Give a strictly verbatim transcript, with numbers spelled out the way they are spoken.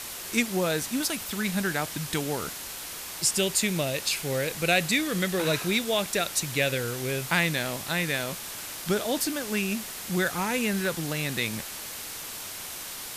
It was. It was like three hundred out the door. Still too much for it, but I do remember like we walked out together with. I know, I know, but ultimately where I ended up landing,